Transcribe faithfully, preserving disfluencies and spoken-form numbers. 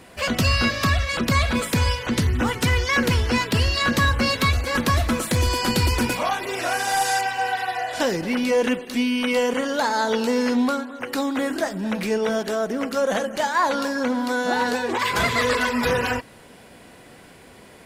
हरियर पियर लाल माँ कौन रंग लगा दूं गोर हर गाल माँ।